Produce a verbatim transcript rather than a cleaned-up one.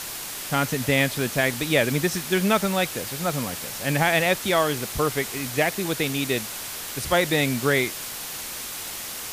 constant dance for the tag. But yeah, I mean, this is there's nothing like this. There's nothing like this. And and F T R is the perfect, exactly what they needed, despite being great.